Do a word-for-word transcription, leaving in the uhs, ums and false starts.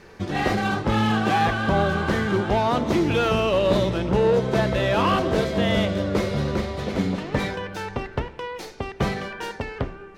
Back home to the ones you love and hope that they understand.